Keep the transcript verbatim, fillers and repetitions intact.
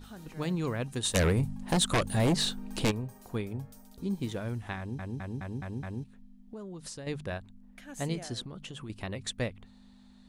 But when your adversary has got ace, king, queen in his own hand, and, and, and, and, and well, we've saved that, and it's as much as we can expect.